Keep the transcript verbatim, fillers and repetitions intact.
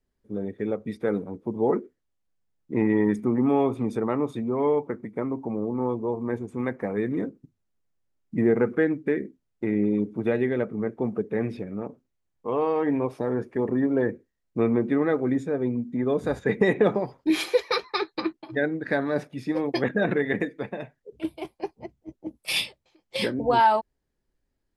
le dejé la pista al, al fútbol. Eh, estuvimos mis hermanos y yo practicando como unos dos meses en una academia y de repente, eh, pues ya llega la primera competencia, ¿no? Ay, no sabes, qué horrible. Nos metieron una goliza de veintidós a cero. Ya jamás quisimos volver a regresar. Ya no- Wow.